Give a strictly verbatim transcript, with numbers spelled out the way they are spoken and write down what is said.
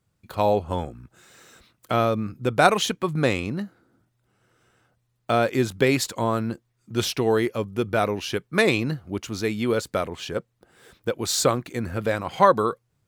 call home. Um, the Battleship of Maine uh, is based on the story of the Battleship Maine, which was a U S battleship that was sunk in Havana Harbor